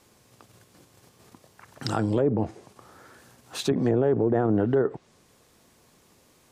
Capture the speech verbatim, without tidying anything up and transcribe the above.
I can label, stick me a label down in the dirt.